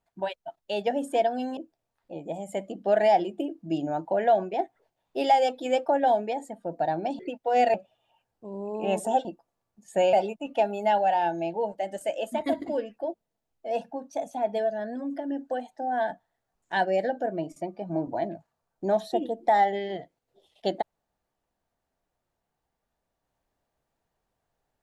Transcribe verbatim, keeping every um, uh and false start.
Bueno, ellos hicieron, en, ella es ese tipo de reality, vino a Colombia, y la de aquí de Colombia se fue para México, tipo de re- Oh, ese es el ese reality que a mí Naguará me gusta. Entonces, ese Acapulco, escucha, o sea, de verdad nunca me he puesto a, a verlo, pero me dicen que es muy bueno. No sé qué sí. tal, qué tal.